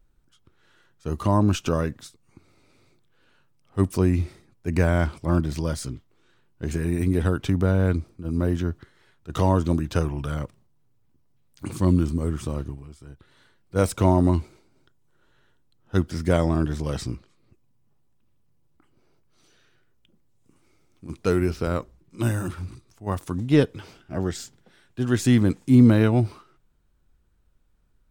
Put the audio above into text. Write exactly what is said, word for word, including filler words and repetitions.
So karma strikes. Hopefully the guy learned his lesson. They said he didn't get hurt too bad, nothing major. The car's going to be totaled out from this motorcycle. Was that? That's karma. Hope this guy learned his lesson. I'll throw this out there before I forget. I res- did receive an email